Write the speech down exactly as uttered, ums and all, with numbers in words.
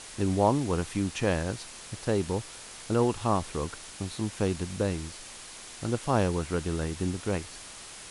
In one were a few chairs, a table, an old hearthrug, and some faded baize, and a fire was ready laid in the grate.